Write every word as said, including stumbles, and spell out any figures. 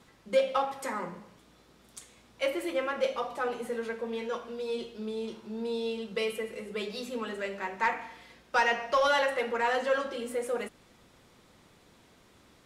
The Uptown. Este se llama The Uptown y se los recomiendo mil, mil, mil veces. Es bellísimo, les va a encantar. Para todas las temporadas yo lo utilicé sobre